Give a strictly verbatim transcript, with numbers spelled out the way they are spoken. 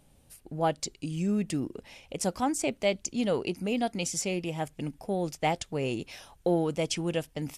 what you do. It's a concept that, you know, it may not necessarily have been called that way, or that you would have been